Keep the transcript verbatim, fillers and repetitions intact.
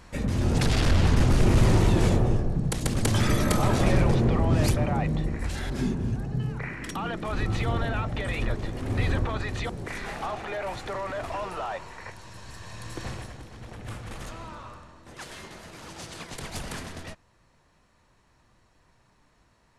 Aufklärungsdrohne bereit. Alle Positionen abgeriegelt. Diese Position... Aufklärungsdrohne online.